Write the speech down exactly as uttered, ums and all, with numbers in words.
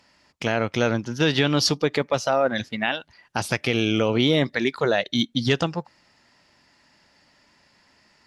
Claro, claro. Entonces yo no supe qué pasaba en el final hasta que lo vi en película y, y yo tampoco